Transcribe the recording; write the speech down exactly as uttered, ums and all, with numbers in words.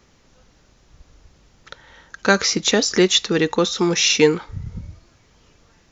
как сейчас лечат варикоз у мужчин